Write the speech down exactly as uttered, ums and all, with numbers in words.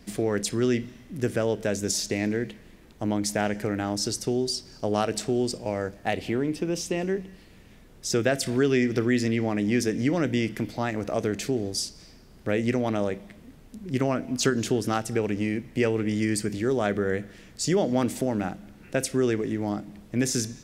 For it's really developed as the standard amongst data code analysis tools. A lot of tools are adhering to this standard. So that's really the reason you want to use it. You want to be compliant with other tools, right? You don't want to like, you don't want certain tools not to be able to use, be able to be used with your library. So you want one format. That's really what you want. And this is